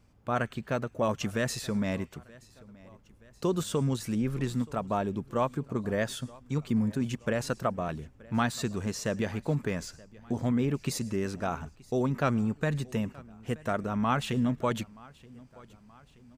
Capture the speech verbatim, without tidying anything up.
para que cada qual tivesse seu mérito. Todos somos livres no trabalho do próprio progresso, e o que muito e depressa trabalha, mais cedo recebe a recompensa. O romeiro que se desgarra, ou em caminho perde tempo, retarda a marcha e não pode